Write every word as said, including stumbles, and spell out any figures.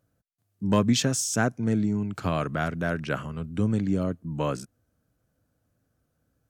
با بیش از صد میلیون کاربر در جهان و دو میلیارد باز